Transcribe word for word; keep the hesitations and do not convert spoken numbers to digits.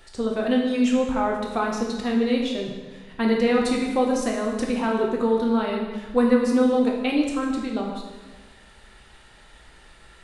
to deliver an unusual power of device and determination, and a day or two before the sale to be held at the Golden Lion, when there was no longer any time to be lost,